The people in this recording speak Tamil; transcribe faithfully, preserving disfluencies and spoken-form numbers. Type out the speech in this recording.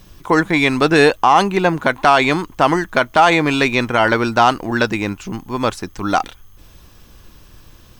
கொள்கை என்பது ஆங்கிலம் கட்டாயம், தமிழ் கட்டாயமில்லை என்ற அளவில்தான் உள்ளது என்றும் விமர்சித்துள்ளார்.